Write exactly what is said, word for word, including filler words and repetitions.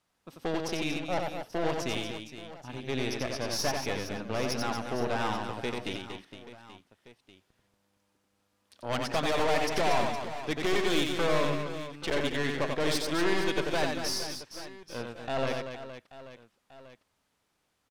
fourteen up, forty. Paddy Villiers gets her second, and the Blazer now four down for fifty. Oh, and it's come the other way, and it's gone. The googly from Jodie Grewcock goes through the defence of Alec.